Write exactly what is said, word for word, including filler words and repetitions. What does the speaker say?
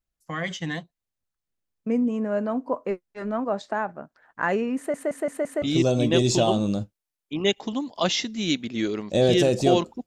forte, né? Menino, eu não, eu, eu não gostava. Aí se, se, se, se, se. Bir Kıllarına geri inekulum, canını. inekulum aşı diye biliyorum. Evet Bir evet yok. korku